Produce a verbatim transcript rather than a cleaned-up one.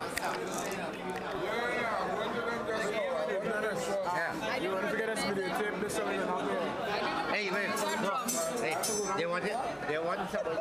Yeah. You want to forget us videotape this song in an hour? Hey, man. No. Hey, they want it. They want it.